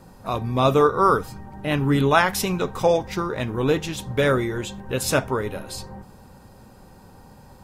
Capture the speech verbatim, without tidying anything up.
of Mother Earth and relaxing the culture and religious barriers that separate us.